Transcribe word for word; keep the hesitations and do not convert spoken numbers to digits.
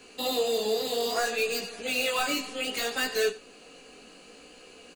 بإثمي وإثمك فتك